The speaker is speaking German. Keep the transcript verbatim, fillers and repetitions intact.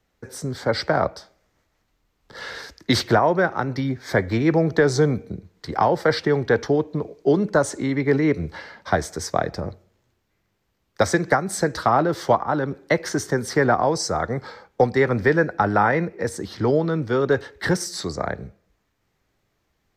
versperrt. Ich glaube an die Vergebung der Sünden, die Auferstehung der Toten und das ewige Leben, heißt es weiter. Das sind ganz zentrale, vor allem existenzielle Aussagen, um deren Willen allein es sich lohnen würde, Christ zu sein.